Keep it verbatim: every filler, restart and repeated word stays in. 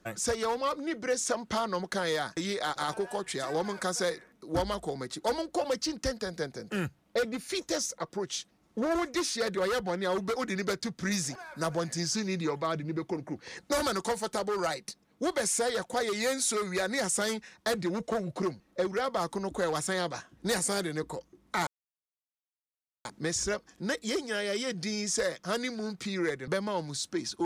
say your mom ni breast some pan on Kaya, ye a cocotia, woman can say, woman comachi, woman comachi ten ten ten ten. A defeatist approach. What would this year do I have money? I will be able to prison. Now, wanting to need your body, need crew. No man, a comfortable ride. We be say a quiet yen so we are near sign at the Wuko Krum. A rabba konoque was sayaba, near side the Nico. Ah, Mister Net Yenya, ye dean say honeymoon period, Bema space.